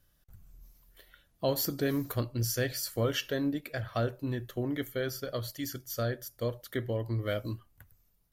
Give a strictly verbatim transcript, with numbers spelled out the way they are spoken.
Außerdem konnten sechs vollständig erhaltene Tongefäße aus dieser Zeit dort geborgen werden.